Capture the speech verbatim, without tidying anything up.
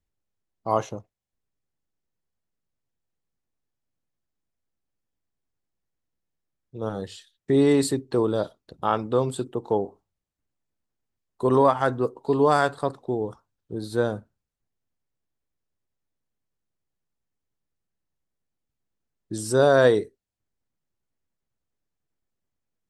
عشرة. ماشي، في ست ولاد عندهم ست قوة. كل واحد كل واحد خد قوة. ازاي؟ ازاي؟